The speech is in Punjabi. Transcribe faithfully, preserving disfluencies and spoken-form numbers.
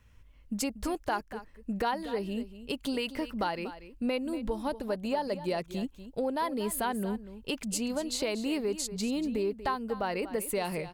ਜਿੱਥੋਂ ਤੱਕ ਗੱਲ ਰਹੀ ਇੱਕ ਲੇਖਕ ਬਾਰੇ, ਮੈਨੂੰ ਬਹੁਤ ਵਧੀਆ ਲੱਗਿਆ ਕਿ ਉਨ੍ਹਾਂ ਨੇ ਸਾਨੂੰ ਇੱਕ ਜੀਵਨ ਸ਼ੈਲੀ ਵਿੱਚ ਜੀਣ ਦੇ ਢੰਗ ਬਾਰੇ ਦੱਸਿਆ ਹੈ।